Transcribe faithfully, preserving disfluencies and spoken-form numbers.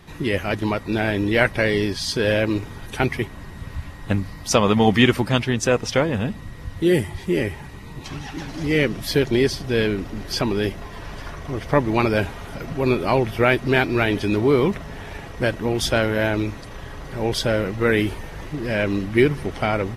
Yeah, Hajamatna and Yarte's um, country. And some of the more beautiful country in South Australia, eh? Yeah, yeah. Yeah, it certainly is. The, some of the, well, it's probably one of the one of the oldest ra- mountain range in the world, but also um, also a very um, beautiful part of